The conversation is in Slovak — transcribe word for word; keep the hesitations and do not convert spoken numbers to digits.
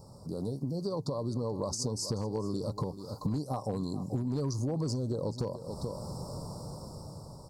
Ja ne, nejde o to, aby sme o vlastenstve hovorili ako my a oni. Mne už vôbec nejde o to, o to